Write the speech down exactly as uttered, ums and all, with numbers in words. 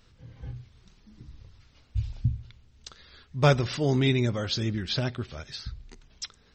by the full meaning of our Savior's sacrifice.